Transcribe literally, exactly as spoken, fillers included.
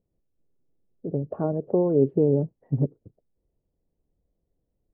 네, 다음에 또 얘기해요.